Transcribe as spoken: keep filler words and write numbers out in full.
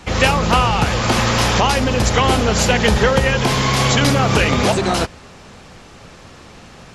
Down high. Five minutes gone in the second period. Two nothing.